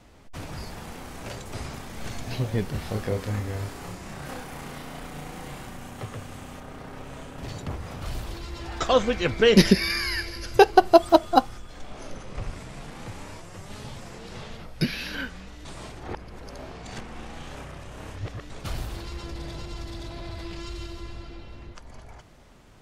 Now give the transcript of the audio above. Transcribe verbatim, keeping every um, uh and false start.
Get the fuck out there, guy. Cosmic, you bitch!